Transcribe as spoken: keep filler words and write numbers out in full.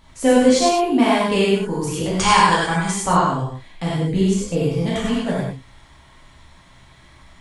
So the Shaggy Man gave the goosey a tablet from his bottle, and the beast ate in a twinkling.